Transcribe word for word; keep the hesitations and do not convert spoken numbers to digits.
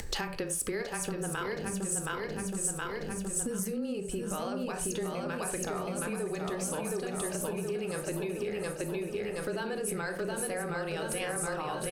protective spirits protective from the mountains, from the mountains, from the mountains. The Zuni people of Western New Mexico see the winter solstice as the beginning of the new year. Of the new year. For them, it is marked with a ceremonial dance called